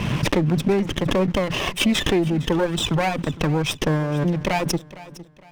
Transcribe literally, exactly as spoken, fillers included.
Как бы у тебя есть какая-то фишка, или ты ловишь вайб от того, что не тратишь